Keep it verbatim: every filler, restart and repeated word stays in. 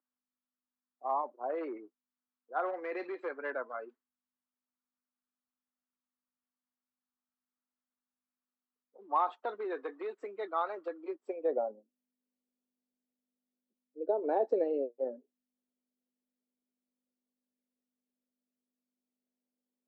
हाँ भाई, यार वो मेरे भी फेवरेट है भाई। वो मास्टर भी है, जगजीत सिंह के गाने, जगजीत सिंह के गाने। इनका मैच नहीं है।